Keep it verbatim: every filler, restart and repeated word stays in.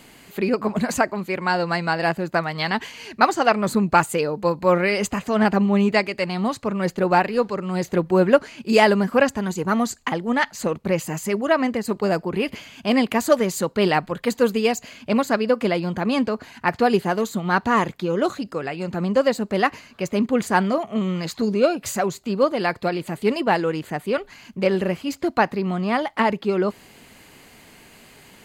frío, como nos ha confirmado May Madrazo esta mañana. Vamos a darnos un paseo por, por esta zona tan bonita que tenemos, por nuestro barrio, por nuestro pueblo, y a lo mejor hasta nos llevamos alguna sorpresa. Seguramente eso pueda ocurrir en el caso de Sopela, porque estos días hemos sabido que el Ayuntamiento ha actualizado su mapa arqueológico. El Ayuntamiento de Sopela, que está impulsando un estudio exhaustivo de la actualización y valorización del registro patrimonial arqueológico